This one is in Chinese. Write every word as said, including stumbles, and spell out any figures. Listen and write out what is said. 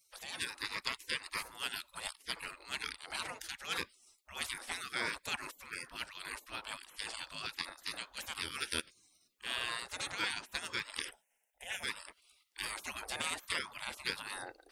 所以呢，大家到现在大摩呢，国家宣传哪吒也没有什么可说的。如果想听的话，各种数媒博主呢说的比我详细多，咱咱就不细聊了哈。嗯，今天主要有三个环节。第一个环节，呃，是我们今天下午来石家庄